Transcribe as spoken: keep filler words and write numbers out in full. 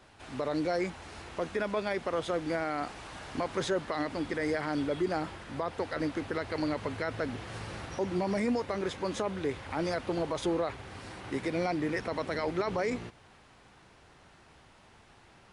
barangay. Pag tinabangay para sa nga ma-preserve pa ang atong kinayahan, labi na batok aning pipila ka mga pagkatag og mamahimot ang responsable ani atong mga basura. Ikinahanglan dili ta pataka og labay.